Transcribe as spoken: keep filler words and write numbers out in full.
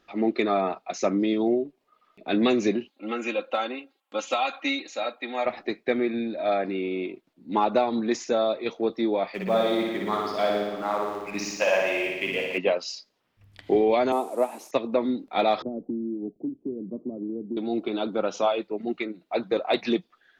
ممكن اسميه المنزل المنزل الثاني. بس سعادتي سعادتي ما راح تكتمل يعني ما دام لسه اخوتي واحبائي في مانوس ايلاند ونارو لسه يعني في الحجاز، وانا راح استخدم علاقاتي وكل شيء اللي بطلع بيدي ممكن اقدر اساعد وممكن اقدر اجلب